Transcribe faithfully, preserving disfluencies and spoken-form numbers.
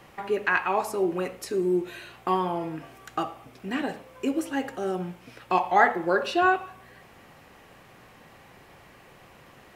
I also went to um a not a it was like um a art workshop.